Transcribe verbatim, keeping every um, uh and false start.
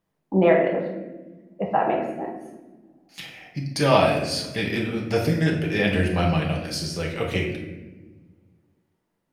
narrative, if that makes sense. It does. It, it, the thing that enters my mind on this is like, okay,